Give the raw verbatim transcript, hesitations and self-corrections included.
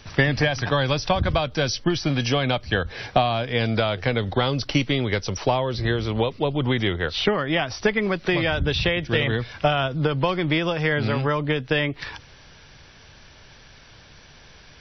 Fantastic. All right, let's talk about uh, sprucing the joint up here uh, and uh, kind of groundskeeping. We got some flowers here. So what, what would we do here? Sure, yeah. Sticking with the, uh, the shade theme, uh, the bougainvillea here is mm-hmm. a real good thing.